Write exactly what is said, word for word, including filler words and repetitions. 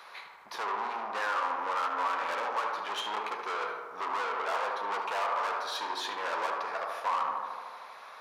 to lean down when I'm running. I don't like to just look at the, the road. I like to look out. I like to see the scenery. I like to have fun.